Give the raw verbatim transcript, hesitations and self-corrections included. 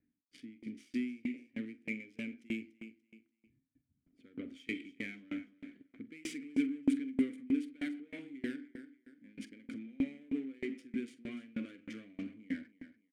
So you can see everything is empty. Sorry about the shaky camera. But basically the room is going to go from this back wall here, and it's going to come all the way to this line that I've drawn here.